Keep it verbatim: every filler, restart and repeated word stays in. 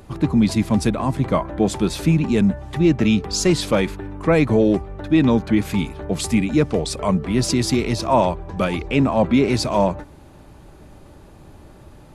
Kommissie van Suid-Afrika, posbus vier een twee drie ses vyf, Craig Hall twee nul twee vier of stuur 'n e-pos aan b c c s a by n a b s a